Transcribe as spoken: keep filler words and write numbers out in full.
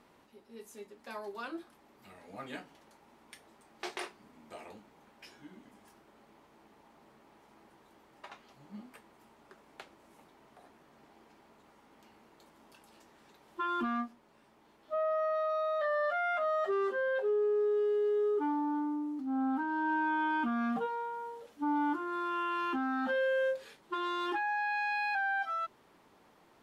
Let's see, the barrel one. Barrel one, yeah. Barrel two. Mm-hmm.